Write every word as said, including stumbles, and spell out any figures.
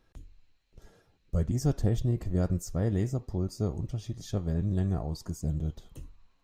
Bei dieser Technik werden zwei Laserpulse unterschiedlicher Wellenlänge ausgesendet.